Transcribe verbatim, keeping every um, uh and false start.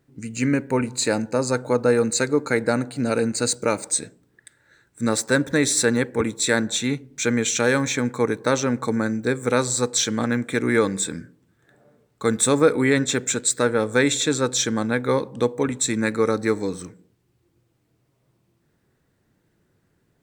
Widzimy policjanta zakładającego kajdanki na ręce sprawcy. W następnej scenie policjanci przemieszczają się korytarzem komendy wraz z zatrzymanym kierującym. Końcowe ujęcie przedstawia wejście zatrzymanego do policyjnego radiowozu.